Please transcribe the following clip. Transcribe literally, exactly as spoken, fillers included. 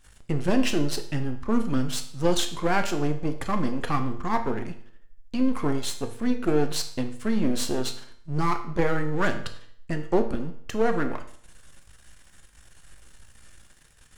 Inventions and improvements, thus gradually becoming common property, increase the free goods and free uses not bearing rent and open to everyone.